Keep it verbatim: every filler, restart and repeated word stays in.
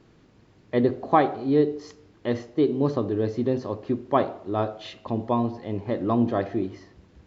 at the quiet estate most of the residence occupied large compounds and had long driveways